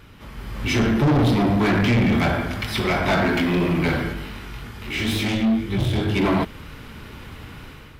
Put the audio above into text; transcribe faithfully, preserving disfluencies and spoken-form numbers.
Je pose mon point dur sur la table du monde. Je suis de ceux qui n'ont